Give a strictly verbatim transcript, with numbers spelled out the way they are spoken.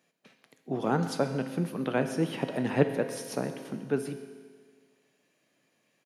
Uran zweihundertfünfunddreißig hat eine Halbwertszeit von über sieben